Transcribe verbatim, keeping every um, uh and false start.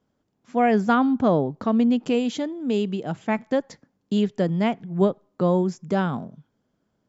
For example, communication may be affected if the network goes down